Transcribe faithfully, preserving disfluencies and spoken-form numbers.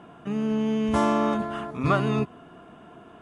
มัน